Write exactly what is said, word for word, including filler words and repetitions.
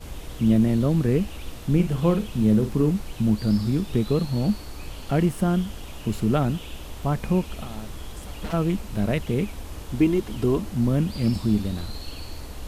ᱧᱮᱱᱮᱞᱚᱢ ᱨᱮ ᱢᱤᱫ ᱦᱚᱲ ᱧᱮᱞᱩᱯᱨᱩᱢ ᱢᱩᱴᱷᱟᱹᱱ ᱦᱩᱭᱩᱜ ᱵᱮᱜᱚᱨ ᱦᱚᱸ ᱟᱹᱲᱤᱥᱟᱱ ᱩᱥᱩᱞᱟᱱ ᱯᱟᱴᱷᱚᱠ ᱟᱨ ᱥᱟᱯᱲᱟᱣᱤᱡ ᱫᱟᱨᱟᱭᱛᱮ ᱵᱤᱱᱤᱰ ᱫᱚ ᱢᱟᱹᱱ ᱮᱢ ᱦᱩᱭ ᱞᱮᱱᱟ ᱾